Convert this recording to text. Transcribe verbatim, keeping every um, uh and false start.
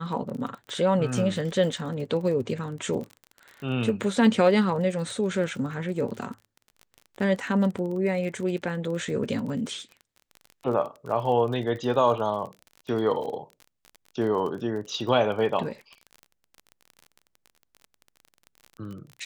好的嘛，只要你精嗯神正常，你都会有地方住，就嗯不算条件好那种宿舍什么还是有的，但是他们不愿意住，一般都是有点问题。是的，然后那个街道上就有就有这个奇怪的味道。对。嗯。